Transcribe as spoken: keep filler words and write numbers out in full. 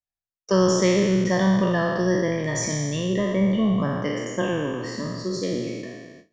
Todos se lucharon por la autodeterminación negra dentro de un contexto de revolución socialista.